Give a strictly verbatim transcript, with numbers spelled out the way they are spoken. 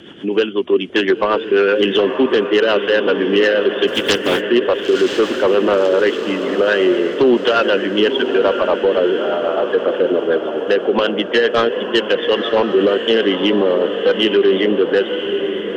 nouvelles autorités, je pense qu'ils ont tout intérêt à faire la lumière de ce qui s'est passé parce que le peuple quand même reste vigilant et tôt ou tard la lumière se fera par rapport à, à, à cette affaire-là. Les commanditaires, quand ces personnes sont de l'ancien régime, c'est-à-dire le régime de Blaise